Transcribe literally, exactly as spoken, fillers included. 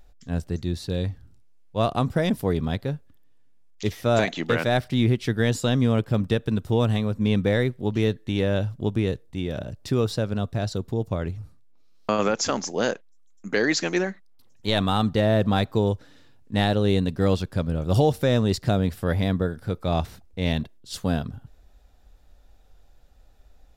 as they do say. Well, I'm praying for you, Micah. If uh, Thank you, Brent. If after you hit your Grand Slam, you want to come dip in the pool and hang with me and Barry, we'll be at the uh, we'll be at the uh, two oh seven El Paso pool party. Oh, that sounds lit. Barry's gonna be there? Yeah, Mom, Dad, Michael, Natalie, and the girls are coming over. The whole family is coming for a hamburger cook-off and swim.